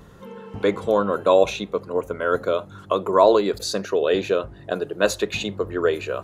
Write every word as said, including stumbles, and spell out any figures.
Bighorn or Dall sheep of North America, Agrali of Central Asia, and the domestic sheep of Eurasia.